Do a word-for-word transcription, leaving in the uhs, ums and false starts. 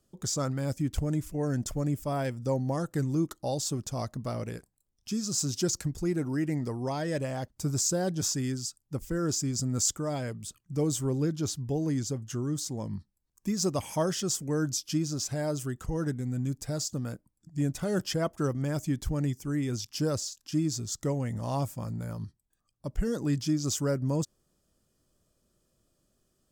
Focus on Matthew twenty-four and twenty-five, though Mark and Luke also talk about it. Jesus has just completed reading the riot act to the Sadducees, the Pharisees, and the scribes, those religious bullies of Jerusalem. These are the harshest words Jesus has recorded in the New Testament. The entire chapter of Matthew twenty-three is just Jesus going off on them. Apparently, Jesus read most